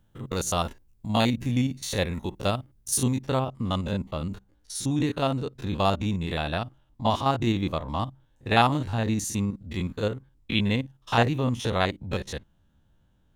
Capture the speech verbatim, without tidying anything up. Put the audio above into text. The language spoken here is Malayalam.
പ്രസാദ്, മൈഥിലി ശരൺ ഗുപ്ത, സുമിത്ര നന്ദൻ പന്ത്, സൂര്യകാന്ത് ത്രിപാഠി നിരാല, മഹാദേവി വർമ്മ, രാമധാരി സിംഗ് ദിൻകർ, പിന്നെ ഹരിവംശ റായ് ബച്ചൻ.